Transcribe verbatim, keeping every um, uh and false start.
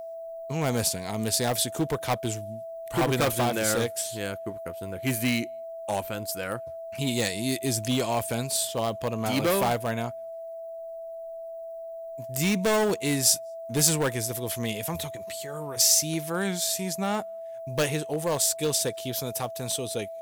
Who am I missing? I'm missing, obviously, Cooper Kupp is probably not five to six. Yeah, Cooper Kupp's in there. He's the offense there. He Yeah, he is the offense, so I put him at like five right now. Debo is, this is where it gets difficult for me. If I'm talking pure receivers, he's not. But his overall skill set keeps him in the top ten, so it's like,